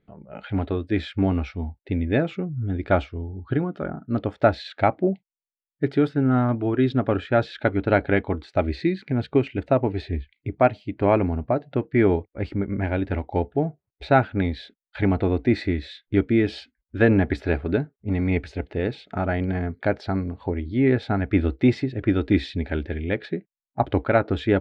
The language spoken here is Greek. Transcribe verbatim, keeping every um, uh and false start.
χρηματοδοτήσεις μόνος σου την ιδέα σου, με δικά σου χρήματα, να το φτάσεις κάπου, έτσι ώστε να μπορείς να παρουσιάσεις κάποιο track record στα βι σις και να σηκώσεις λεφτά από βι σις. Υπάρχει το άλλο μονοπάτι, το οποίο έχει μεγαλύτερο κόπο. Ψάχνεις χρηματοδοτήσεις οι οποίες δεν επιστρέφονται, είναι μη επιστρεπτές, άρα είναι κάτι σαν χορηγίες, σαν επιδοτήσεις. Επιδοτήσεις είναι η καλύτερη λέξη, από το κράτος ή